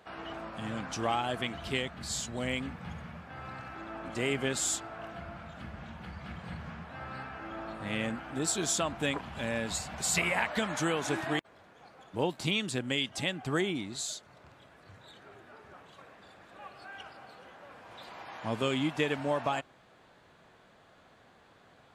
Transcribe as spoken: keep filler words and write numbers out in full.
And drive and kick, swing. Davis. And this is something as Siakam drills a three. Both teams have made ten threes. Although you did it more by